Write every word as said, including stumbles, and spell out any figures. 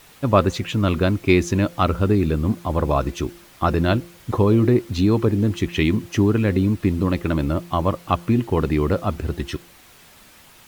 വധശിക്ഷ നൽകാൻ കേസിന് അർഹതയില്ലെന്നും അവർ വാദിച്ചു. അതിനാൽ ഖോയുടെ ജീവപര്യന്തം ശിക്ഷയും ചൂരലടിയും പിന്തുണയ്ക്കണമെന്ന് അവർ അപ്പീൽ കോടതിയോട് അഭ്യർത്ഥിച്ചു.